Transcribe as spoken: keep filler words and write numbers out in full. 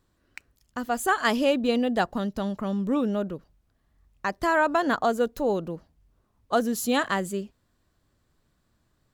Afasa ahebien no da kɔntɔnkrɔnbru no do. Ataraba na ɔdze too do. Ɔdze sua adze.